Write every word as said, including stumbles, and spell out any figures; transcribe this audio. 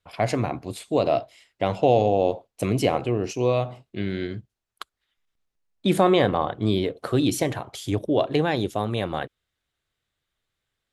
还是蛮不错的。然后怎么讲，就是说，嗯。一方面嘛，你可以现场提货；另外一方面嘛，